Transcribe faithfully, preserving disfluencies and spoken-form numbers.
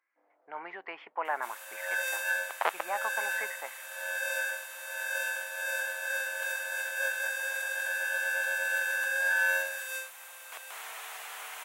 Νομίζω ότι έχει πολλά να μας πει σχετικά. Κυριάκο, καλώς ήρθες.